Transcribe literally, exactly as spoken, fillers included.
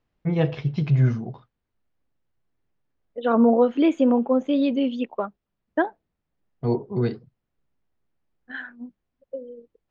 Première critique du jour. Genre, mon reflet, c'est mon conseiller de vie, quoi. Hein. Oh, oui.